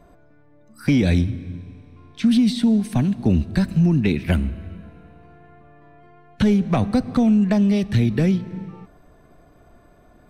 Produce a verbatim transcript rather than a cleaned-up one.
Khi ấy, Chúa Giêsu phán cùng các môn đệ rằng: Thầy bảo các con đang nghe Thầy đây.